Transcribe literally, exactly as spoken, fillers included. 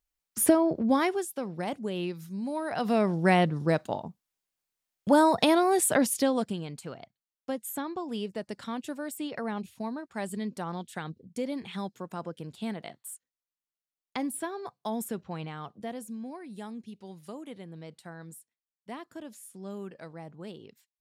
So, why was the red wave more of a red ripple? Well, analysts are still looking into it, but some believe that the controversy around former President Donald Trump didn't help Republican candidates. And some also point out that as more young people voted in the midterms, that could have slowed a red wave.